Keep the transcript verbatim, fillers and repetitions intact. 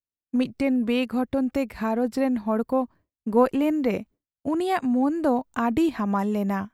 ᱢᱤᱫᱴᱟᱝ ᱵᱮᱼᱜᱷᱚᱴᱚᱱ ᱛᱮ ᱜᱷᱟᱨᱚᱸᱡᱽ ᱨᱮᱱ ᱦᱚᱲ ᱠᱚ ᱜᱚᱡ ᱞᱮᱱᱨᱮ ᱩᱱᱤᱭᱟᱜ ᱢᱚᱱ ᱫᱚ ᱟᱹᱰᱤ ᱦᱟᱢᱟᱞ ᱞᱮᱱᱟ ᱾